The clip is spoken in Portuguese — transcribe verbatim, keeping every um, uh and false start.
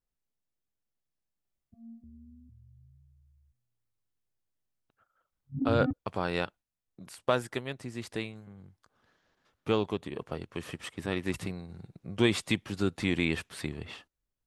Ah, opá, yeah. Basicamente existem, pelo que eu tive, opá, e depois fui pesquisar, existem dois tipos de teorias possíveis.